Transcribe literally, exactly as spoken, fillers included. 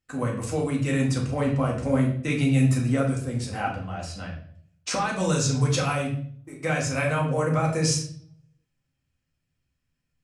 Wait, before we get into point by point, digging into the other things that happened last night. Tribalism, which I, guys, did I know more about this?